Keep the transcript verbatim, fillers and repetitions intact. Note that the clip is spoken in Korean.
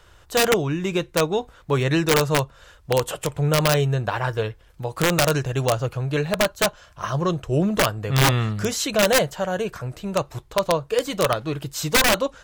숫자를 올리겠다고 뭐 예를 들어서 뭐 저쪽 동남아에 있는 나라들 뭐 그런 나라들 데리고 와서 경기를 해봤자 아무런 도움도 안 되고 음. 그 시간에 차라리 강팀과 붙어서 깨지더라도 이렇게 지더라도